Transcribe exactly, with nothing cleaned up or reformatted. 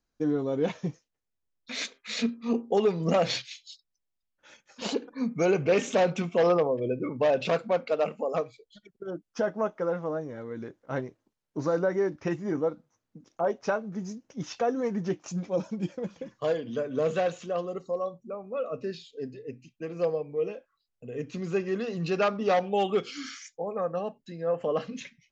Seviyorlar ya. Oğlum lan. Böyle beş santim falan ama böyle değil mi? Baya çakmak kadar falan. Böyle çakmak kadar falan ya böyle. Hani uzaylılar gelip tehdit ediyorlar. Ay sen bizi işgal mi edeceksin falan diye. Hayır, la- lazer silahları falan filan var. Ateş ed- ettikleri zaman böyle hani etimize geliyor, inceden bir yanma oluyor. Ona ne yaptın ya falan.